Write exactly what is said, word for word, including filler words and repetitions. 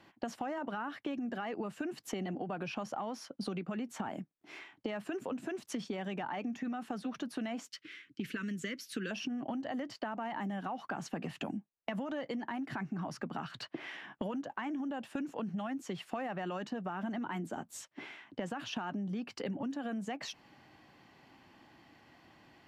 Das Feuer brach gegen drei Uhr fünfzehn im Obergeschoss aus, so die Polizei. Der fünfundfünfzigjährige Eigentümer versuchte zunächst, die Flammen selbst zu löschen und erlitt dabei eine Rauchgasvergiftung. Er wurde in ein Krankenhaus gebracht. Rund hundertfünfundneunzig Feuerwehrleute waren im Einsatz. Der Sachschaden liegt im unteren sechs